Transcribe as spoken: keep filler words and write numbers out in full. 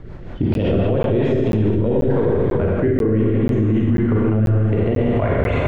You can avoid this in your own code by preferring easily recognized identifiers.